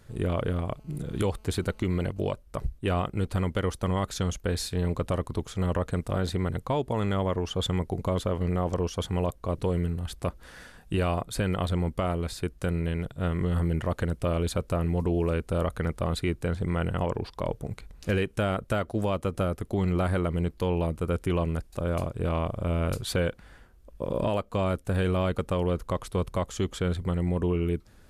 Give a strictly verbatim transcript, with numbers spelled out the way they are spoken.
ja, ja johti sitä kymmenen vuotta. Ja nyt hän on perustanut Axiom Spacen, jonka tarkoituksena on rakentaa ensimmäinen kaupallinen avaruusasema, kun kansainvälinen avaruusasema lakkaa toiminnasta. Ja sen aseman päälle sitten niin myöhemmin rakennetaan ja lisätään moduuleita ja rakennetaan siitä ensimmäinen avaruuskaupunki. Eli tämä, tämä kuvaa tätä, että kuin lähellä me nyt ollaan tätä tilannetta ja, ja se alkaa, että heillä aikataulu, että kaksituhattakaksikymmentäyksi ensimmäinen moduuli